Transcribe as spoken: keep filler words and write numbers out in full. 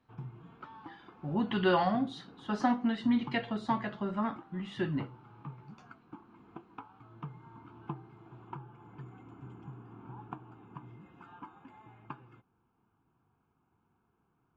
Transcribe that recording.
Route de Hans, soixante-neuf mille quatre cent quatre-vingts Lucenay.